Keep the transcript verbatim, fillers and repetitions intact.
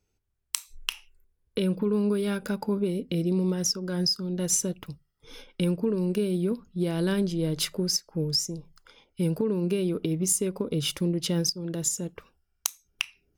Enkulungo ya kakobe eri mu maaso ga nsonda ssatu. Enkulungo eyo ya langi ya kikuusikuusi. Enkulungo eyo ebiseeko ekitundu kya nsonda ssatu.